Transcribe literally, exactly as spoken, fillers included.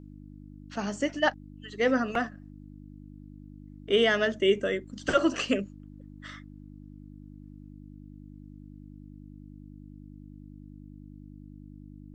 فحسيت لا، مش جايبه همها. ايه عملت ايه طيب؟ كنت بتاخد كام؟